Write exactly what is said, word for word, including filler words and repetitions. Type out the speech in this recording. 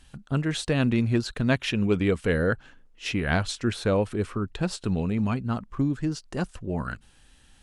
Understanding his connection with the affair, she asked herself if her testimony might not prove his death warrant.